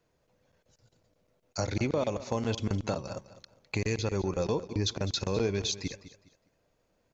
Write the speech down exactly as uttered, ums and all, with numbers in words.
Arriba a la font esmentada, que és abeurador i descansador de bestiar.